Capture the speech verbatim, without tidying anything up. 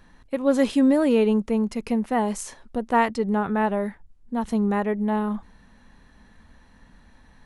It was a humiliating thing to confess, but that did not matter. Nothing mattered now.